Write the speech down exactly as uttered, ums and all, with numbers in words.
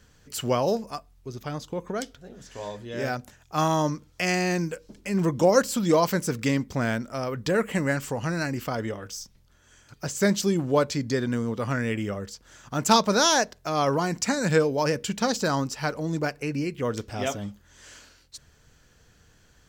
twelve. Uh, was the final score correct? I think it was twelve, yeah. Yeah. Um, and in regards to the offensive game plan, uh, Derrick Henry ran for one hundred ninety-five yards. Essentially what he did in New England with one hundred eighty yards. On top of that, uh, Ryan Tannehill, while he had two touchdowns, had only about eighty-eight yards of passing. Yep.